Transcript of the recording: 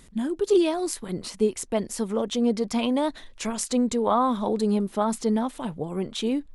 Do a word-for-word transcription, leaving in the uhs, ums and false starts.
Nobody else went to the expense of lodging a detainer, trusting to our holding him fast enough, I warrant you.